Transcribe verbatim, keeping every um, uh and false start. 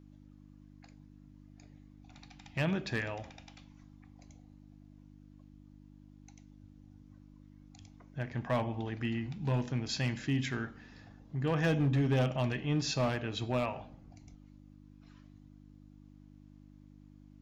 and the tail. That can probably be both in the same feature. And go ahead and do that on the inside as well.